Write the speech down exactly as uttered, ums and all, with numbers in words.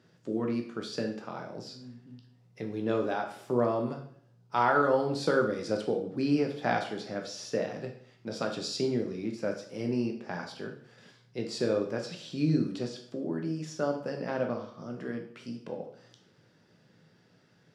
forty percentiles. Mm-hmm. And we know that from our own surveys. That's what we as pastors have said. And that's not just senior leads, that's any pastor. And so that's a huge, that's forty something out of one hundred people.